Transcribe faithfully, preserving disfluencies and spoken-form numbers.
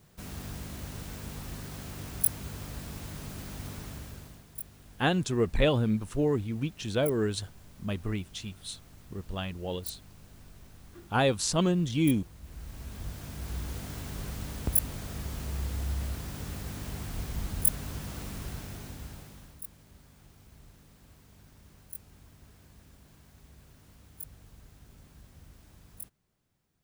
"And to repel him before he reaches ours, my brave chiefs," replied Wallace. "I have summoned you."